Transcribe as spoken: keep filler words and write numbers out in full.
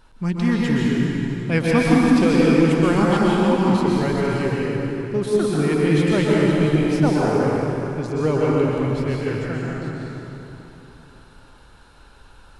My dear Judy, I have something to tell you which perhaps will not be surprising to hear, though certainly it may strike you as being accelerated, as the railway companies have their trains.